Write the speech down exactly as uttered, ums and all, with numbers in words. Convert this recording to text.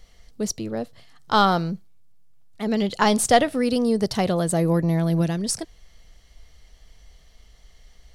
wispy riff. Um, I'm going to, instead of reading you the title as I ordinarily would, I'm just going to